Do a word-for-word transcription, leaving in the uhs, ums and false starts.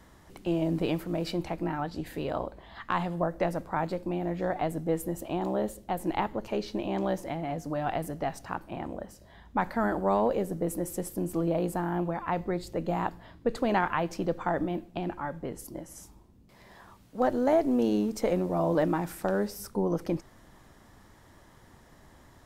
In the information technology field, I have worked as a project manager, as a business analyst, as an application analyst, and as well as a desktop analyst. My current role is a business systems liaison, where I bridge the gap between our I T department and our business. What led me to enroll in my first School of Continuing